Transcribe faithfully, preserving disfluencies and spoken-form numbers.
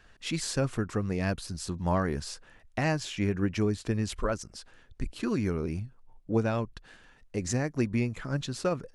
She suffered from the absence of Marius, as she had rejoiced in his presence, peculiarly without exactly being conscious of it.